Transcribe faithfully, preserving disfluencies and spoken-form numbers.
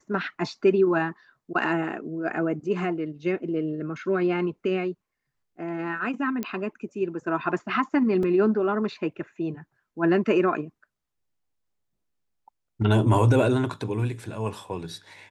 أسمح أشتري و- وأ- وأوديها للج- للمشروع يعني بتاعي. آه، عايزة أعمل حاجات كتير بصراحة، بس حاسة إن المليون دولار مش هيكفينا. ولا أنت إيه رأيك؟ انا ما هو ده بقى اللي انا كنت بقوله لك في الاول خالص.